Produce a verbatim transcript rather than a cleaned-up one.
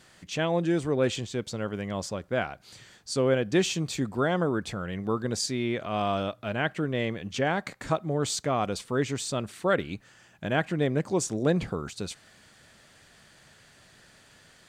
challenges, relationships, and everything else like that. So in addition to Grammer returning, we're going to see uh, an actor named Jack Cutmore Scott as Frasier's son Freddie, an actor named Nicholas Lyndhurst as